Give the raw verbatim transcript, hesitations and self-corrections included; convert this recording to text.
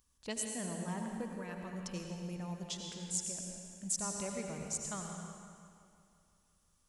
Just then a loud quick rap on the table made all the children skip, and stopped everybody's tongue.